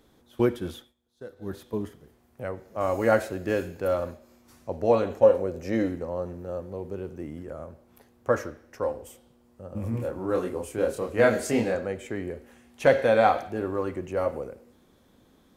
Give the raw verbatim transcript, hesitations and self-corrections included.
switch is set where it's supposed to be. Yeah, uh, we actually did um, a boiling point with Jude on a little bit of the uh, pressure controls uh, mm-hmm. that really goes through that. So if you haven't seen that, make sure you check that out. Did a really good job with it.